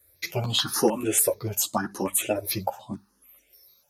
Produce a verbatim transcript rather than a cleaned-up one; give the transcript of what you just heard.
ursprüngliche Form des Sockels bei Porzellanfiguren.